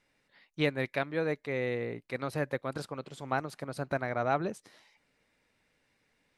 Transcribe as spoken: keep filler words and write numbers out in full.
Y en el cambio de que, que no sé, te encuentres con otros humanos que no sean tan agradables,